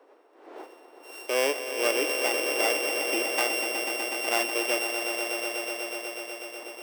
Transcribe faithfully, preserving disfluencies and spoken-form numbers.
So, what is